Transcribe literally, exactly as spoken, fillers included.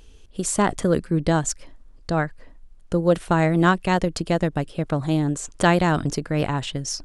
He sat till it grew dusk, dark. The wood fire, not gathered together by careful hands, died out into gray ashes.